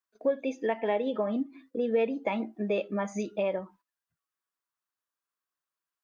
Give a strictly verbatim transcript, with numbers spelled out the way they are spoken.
aŭskultis la klarigojn liveritajn de Maziero.